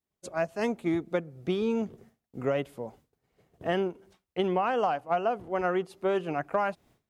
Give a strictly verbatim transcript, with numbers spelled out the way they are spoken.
I thank you, but being grateful. And in my life, I love when I read Spurgeon, I cry